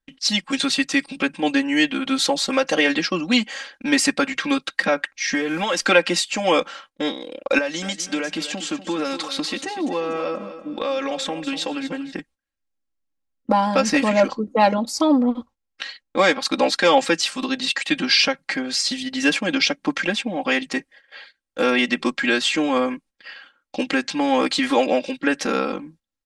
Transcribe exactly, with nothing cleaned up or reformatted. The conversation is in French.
politique ou une société complètement dénuée de, de sens matériel des choses, oui, mais c'est pas du tout notre cas actuellement. Est-ce que la question, euh, on- la limite de la question se pose à notre société ou à, ou à l'ensemble de l'histoire de l'humanité? Pas Bah, il assez faut la futur. poser à l'ensemble, hein. Ouais, parce que dans ce cas, en fait, il faudrait discuter de chaque euh, civilisation et de chaque population en réalité. Euh, Il y a des populations euh, complètement euh, qui vivent en, en complète euh,